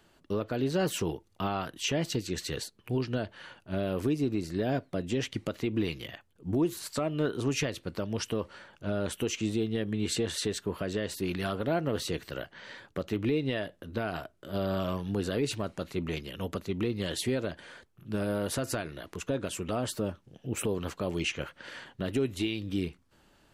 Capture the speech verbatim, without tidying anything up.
локализацию, а часть этих средств нужно э, выделить для поддержки потребления. Будет странно звучать, потому что э, с точки зрения Министерства сельского хозяйства или аграрного сектора, потребление, да, э, мы зависим от потребления, но потребление сфера э, социальная. Пускай государство, условно в кавычках, найдет деньги